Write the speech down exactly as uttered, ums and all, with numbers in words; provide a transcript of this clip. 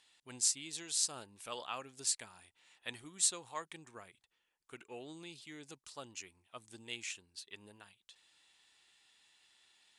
when Caesar's sun fell out of the sky, and whoso hearkened right could only hear the plunging of the nations in the night.